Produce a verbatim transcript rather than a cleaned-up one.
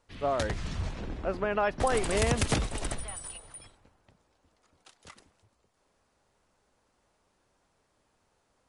Sorry. That's been a nice play, man.